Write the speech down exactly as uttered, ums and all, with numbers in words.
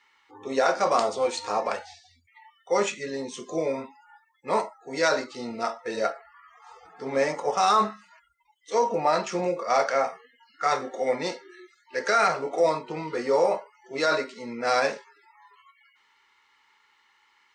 Tuyaka so stabai. Coach ilin sukung, no, kuyalikin na peya. Tumeng koham, so kuman chumuk aka ka lukoni, leka lukon tumbeyo, kuyalikin nai.